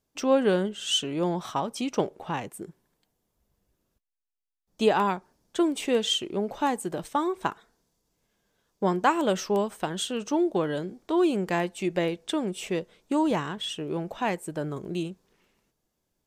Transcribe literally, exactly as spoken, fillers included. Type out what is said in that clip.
桌人使用好几种筷子。第二，正确使用筷子的方法。往大了说，凡是中国人都应该具备正确、优雅使用筷子的能力。